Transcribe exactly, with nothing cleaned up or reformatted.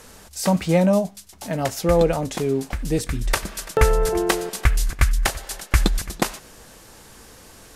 some piano, and I'll throw it onto this beat.